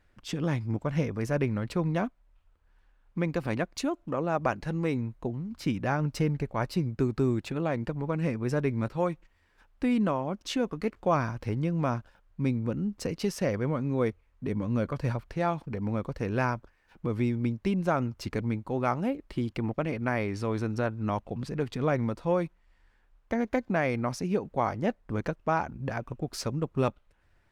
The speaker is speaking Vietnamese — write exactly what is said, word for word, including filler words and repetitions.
chữa lành mối quan hệ với gia đình nói chung nhé. Mình cần phải nhắc trước đó là bản thân mình cũng chỉ đang trên cái quá trình từ từ chữa lành các mối quan hệ với gia đình mà thôi. Tuy nó chưa có kết quả, thế nhưng mà mình vẫn sẽ chia sẻ với mọi người để mọi người có thể học theo, để mọi người có thể làm. Bởi vì mình tin rằng chỉ cần mình cố gắng ấy thì cái mối quan hệ này rồi dần dần nó cũng sẽ được chữa lành mà thôi. Các cách này nó sẽ hiệu quả nhất với các bạn đã có cuộc sống độc lập.